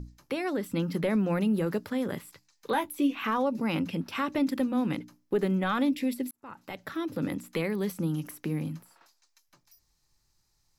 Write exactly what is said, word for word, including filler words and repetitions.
They're listening to their morning yoga playlist. Let's see how a brand can tap into the moment with a non-intrusive spot that complements their listening experience.